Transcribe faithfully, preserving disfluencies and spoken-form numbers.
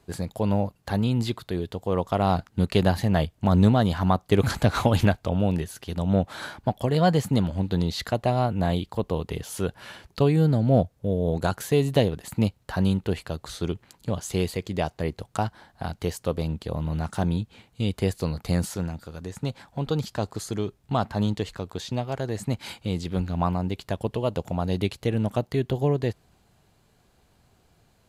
ですね、この他人軸というところから抜け出せない、まあ沼にはまってる方が多いなと思うんですけども、まあこれはですね、もう本当に仕方がないことです。というのも、学生時代はですね、他人と比較する、要は成績であったりとか、テスト勉強の中身、テストの点数なんかがですね、本当に比較する、まあ他人と比較しながらですね、自分が学んできたことがどこまでできているのかっていうところで、